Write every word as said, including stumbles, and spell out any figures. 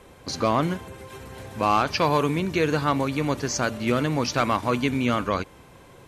گلاسگان و چهارمین گردهمایی متصدیان مجتمع‌های میان راهی